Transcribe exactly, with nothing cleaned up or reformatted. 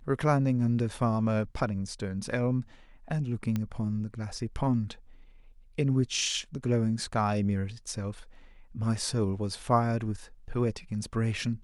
reclining under Farmer Puddingstone's elm and looking upon the glassy pond, in which the glowing sky mirrored itself, my soul was fired with poetic inspiration.